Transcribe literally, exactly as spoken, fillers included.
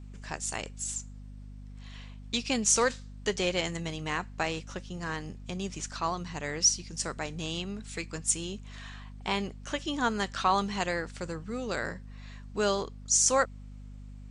cut sites. You can sort the data in the Minimap by clicking on any of these column headers. You can sort by name, frequency, and clicking on the column header for the ruler will sort